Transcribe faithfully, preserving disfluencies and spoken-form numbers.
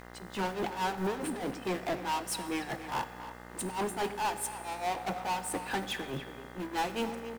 to join our movement here at Moms for America. It's moms like us all across the country uniting